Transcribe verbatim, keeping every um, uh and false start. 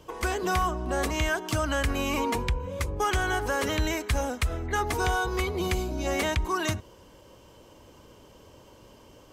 Upendo ndani yake una nini? Mbona nadhalilika? Nafahamini yeye kule